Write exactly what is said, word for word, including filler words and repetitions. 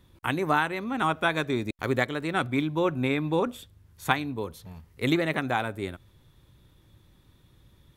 අනිවාර්යයෙන්ම නවත්තා ගත යුතුයි. අපි දැකලා තියෙනවා Billboard, name boards, sign boards එලි වෙනකන් දාලා තියෙනවා.